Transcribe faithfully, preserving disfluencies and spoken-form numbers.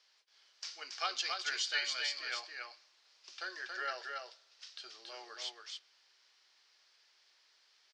When punching, when punching through stainless, stainless steel, steel, turn your turn drill, drill to the lower, lower